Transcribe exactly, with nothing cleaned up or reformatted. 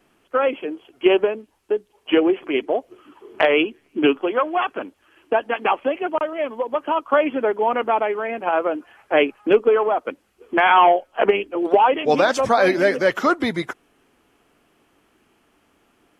given the Jewish people a nuclear weapon. Now, now think of Iran. Look how crazy they're going about Iran having a nuclear weapon. Now, I mean, why didn't? Well, that's probably that, that could be because.